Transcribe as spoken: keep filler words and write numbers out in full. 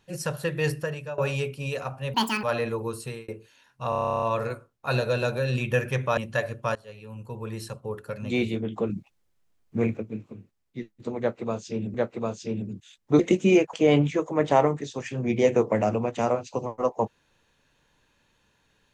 सबसे बेस्ट तरीका वही है कि अपने पहचान वाले लोगों से और अलग अलग लीडर के पास, नेता के पास जाइए, उनको बोलिए सपोर्ट करने के जी जी लिए। बिल्कुल। बिल्कुल बिल्कुल। ये तो मुझे आपकी बात सही मुझे आपकी बात सही लगी। व्यक्ति की एक एनजीओ को मैं चाह रहा हूँ कि सोशल मीडिया के ऊपर डालूं, मैं चाह रहा हूँ इसको थोड़ा